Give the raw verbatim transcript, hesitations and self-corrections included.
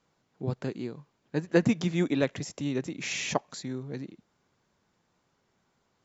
water eel does it does it give you electricity does it shocks you does it